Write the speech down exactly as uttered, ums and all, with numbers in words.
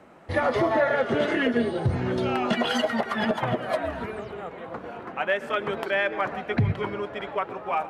Adesso al mio tre, partite con due minuti di quattro quarti.